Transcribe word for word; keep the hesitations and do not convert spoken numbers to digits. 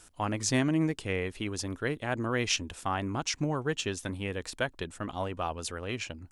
On examining the cave, he was in great admiration to find much more riches than he had expected from Ali Baba's relation.